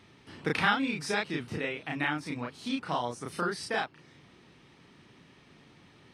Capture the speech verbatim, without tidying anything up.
The county executive today announcing what he calls the first step